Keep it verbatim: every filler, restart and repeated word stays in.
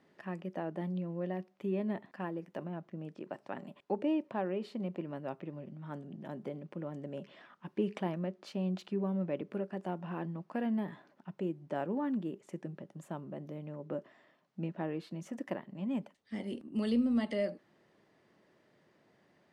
කාගේත් අවධානය යොමු වෙලා තියෙන කාලයක තමයි අපි මේ ජීවත් වන්නේ. ඔබේ පර්යේෂණය පිළිබඳව අපිට මුලින්ම හඳුන්වා දෙන්න පුළුවන්ද මේ අපි climate change කිව්වම වැඩිපුර කතා බහ නොකරන අපේ දරුවන්ගේ සිතුම් පැතුම් සම්බන්ධයෙන් ඔබ මේ පර්යේෂණය සිදු කරන්නේ නේද? හරි. මුලින්ම මට